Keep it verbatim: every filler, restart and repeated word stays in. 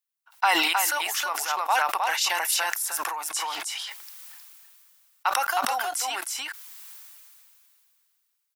Алиса, Алиса ушла в зоопарк попрощаться, попрощаться с Бронти. Бронти. А пока а дома тихо.